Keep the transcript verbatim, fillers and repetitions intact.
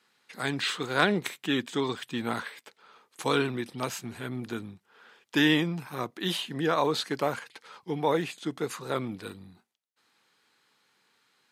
Ein Schrank geht durch die Nacht, voll mit nassen Hemden, den hab ich mir ausgedacht, um euch zu befremden.